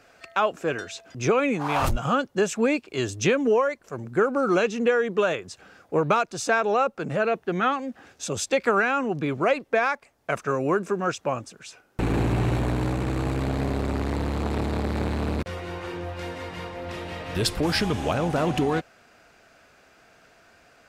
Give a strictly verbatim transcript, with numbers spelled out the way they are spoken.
Outfitters. Joining me on the hunt this week is Jim Warwick from Gerber Legendary Blades. We're about to saddle up and head up the mountain, so stick around. We'll be right back after a word from our sponsors. This portion of Wild Outdoor